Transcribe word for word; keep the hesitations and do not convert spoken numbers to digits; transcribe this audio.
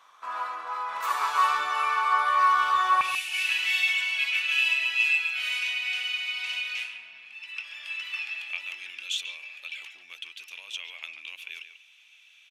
عناوين النشرة: الحكومة تتراجع عن رفع